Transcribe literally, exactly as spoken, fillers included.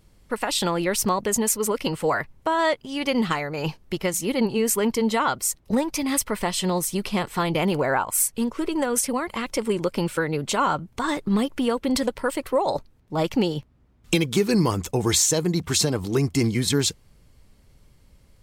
Professional your small business was looking for. But you didn't hire me because you didn't use LinkedIn Jobs. LinkedIn has professionals you can't find anywhere else, including those who aren't actively looking for a new job, but might be open to the perfect role, like me. In a given month, over seventy percent of LinkedIn users